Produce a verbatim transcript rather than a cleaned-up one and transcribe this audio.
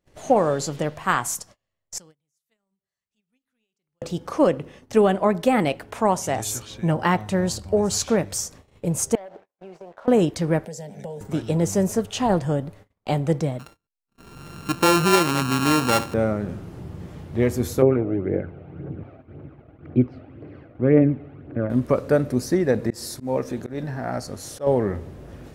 horrors of their past. So in his film, he recreated what he could through an organic process, no actors or scripts, instead using clay to represent both the innocence of childhood and the dead. People here may believe that uh, there's a soul everywhere. It's very uh, important to see that this small figurine has a soul.